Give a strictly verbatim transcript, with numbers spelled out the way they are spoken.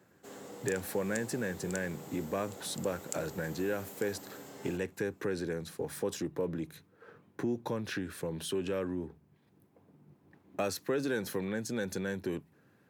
Then for nineteen ninety-nine, he bounced back as Nigeria's first elected president for Fourth Republic, pulled country from soldier rule. As president from nineteen ninety-nine to